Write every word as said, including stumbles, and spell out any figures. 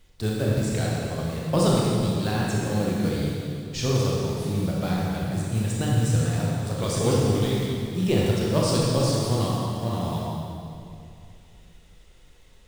Többen piszkáltak valamiért. Az, amit így látsz egy amerikai sorozatban, filmben, bármilyen, én ezt nem hiszem el. Az a klasszikus bullying. Igen, tehát az, hogy, az, hogy van a, van a